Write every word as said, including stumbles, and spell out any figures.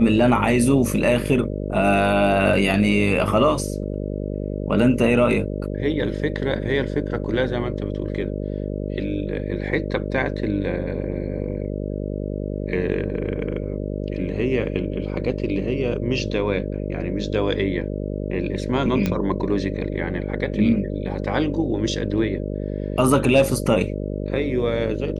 اللي انا عايزه وفي الاخر آه يعني خلاص. ولا انت ايه رأيك؟ هي الفكرة هي الفكرة كلها زي ما انت بتقول كده. ال- الحتة بتاعت ال- آه، اللي هي ال- الحاجات اللي هي مش دواء، يعني مش دوائية، اللي اسمها نون مم. فارماكولوجيكال، يعني الحاجات اللي مم. اللي هتعالجه ومش أدوية. قصدك اللايف ستايل. ايوه زي